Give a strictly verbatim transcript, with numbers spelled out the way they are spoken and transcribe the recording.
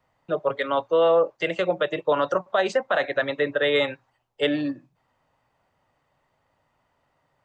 No, porque no todo, tienes que competir con otros países para que también te entreguen el,